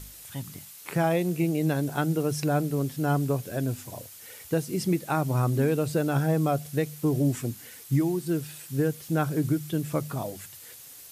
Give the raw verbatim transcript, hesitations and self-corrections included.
Fremde. Kain ging in ein anderes Land und nahm dort eine Frau. Das ist mit Abraham, der wird aus seiner Heimat wegberufen. Josef wird nach Ägypten verkauft.